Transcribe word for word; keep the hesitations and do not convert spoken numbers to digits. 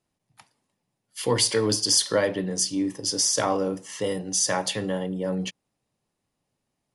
Forster was described in his youth as a sallow, thin, saturnine young gentleman.